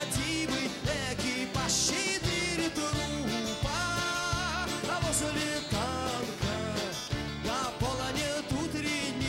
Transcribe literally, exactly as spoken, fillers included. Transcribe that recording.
Дивый экипаж четыре трупа. А возле танка на полоне тут редни.